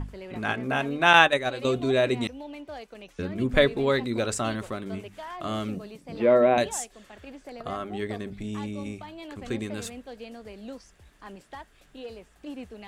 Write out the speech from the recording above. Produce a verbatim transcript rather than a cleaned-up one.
Nah, nah, nah. They gotta go do that again. The new paperwork you gotta sign in front of me. Um, Jarats, um, you're gonna be completing this.